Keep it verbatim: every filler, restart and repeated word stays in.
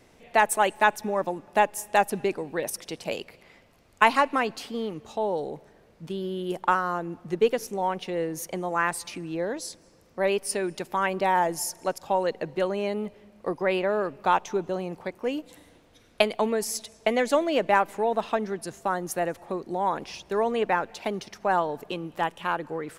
That's like, that's more of a, that's, that's a bigger risk to take. I had my team pull the, um, the biggest launches in the last two years, right? So defined as, let's call it a billion or greater, or got to a billion quickly. And almost, and there's only about, for all the hundreds of funds that have, quote, launched, there are only about ten to twelve in that category for